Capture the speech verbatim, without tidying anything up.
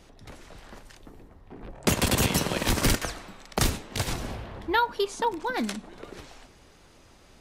No, he's so one.